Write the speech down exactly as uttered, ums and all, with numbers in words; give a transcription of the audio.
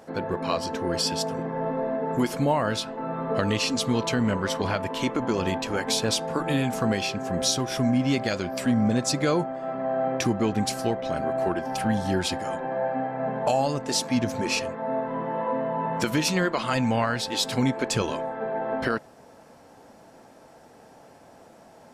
repository system. With Mars, our nation's military members will have the capability to access pertinent information from social media gathered three minutes ago to a building's floor plan recorded three years ago, all at the speed of mission. The visionary behind Mars is Tony Patillo.